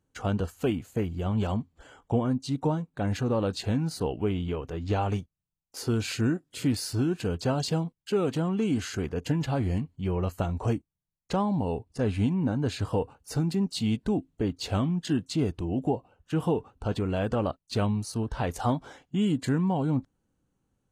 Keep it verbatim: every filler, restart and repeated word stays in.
传得沸沸扬扬，公安机关感受到了前所未有的压力。此时去死者家乡浙江丽水的侦查员有了反馈，张某在云南的时候曾经几度被强制戒毒过，之后他就来到了江苏太仓，一直冒用